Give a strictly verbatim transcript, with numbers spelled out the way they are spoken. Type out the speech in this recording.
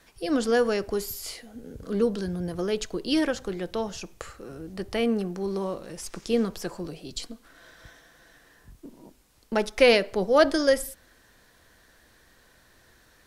І, можливо, якусь улюблену невеличку іграшку для того, щоб дитині було спокійно психологічно. Батьки погодились.